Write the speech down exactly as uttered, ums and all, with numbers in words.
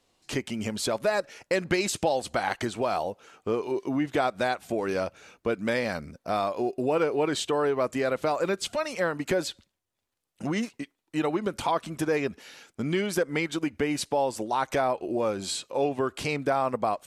kicking himself. That and baseball's back as well. Uh, we've got that for you. But, man, uh, what a, what a story about the N F L. And it's funny, Aaron, because we – You know, we've been talking today, and the news that Major League Baseball's lockout was over came down about